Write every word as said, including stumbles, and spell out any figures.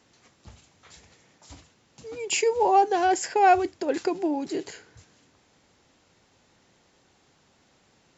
ничего, она схавать только будет